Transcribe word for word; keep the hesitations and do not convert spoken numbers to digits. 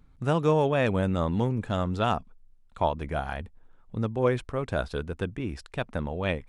"They'll go away when the moon comes up," called the guide, when the boys protested that the beast kept them awake.